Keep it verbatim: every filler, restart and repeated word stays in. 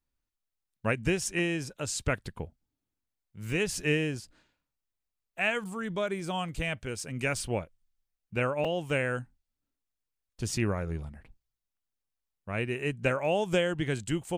right? This is a spectacle. This is everybody's on campus, and guess what? They're all there to see Riley Leonard, right? It, it, they're all there because Duke football